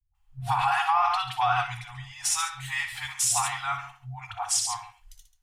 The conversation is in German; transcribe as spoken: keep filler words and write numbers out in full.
Verheiratet war er mit Luise, Gräfin Seiler und Aspern.